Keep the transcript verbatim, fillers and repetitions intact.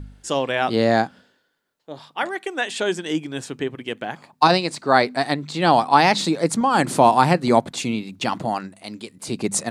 sold out. Yeah. I reckon that shows an eagerness for people to get back. I think it's great. And, and do you know what? I actually, it's my own fault. I had the opportunity to jump on and get the tickets. And